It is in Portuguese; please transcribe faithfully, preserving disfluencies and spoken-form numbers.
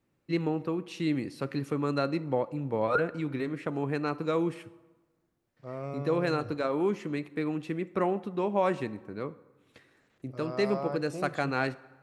Ele montou o time, só que ele foi mandado embo- embora e o Grêmio chamou o Renato Gaúcho. Então o Renato Ah, Gaúcho meio que pegou um time pronto do Roger, entendeu? Então teve um ah, pouco dessa entendi. sacanagem.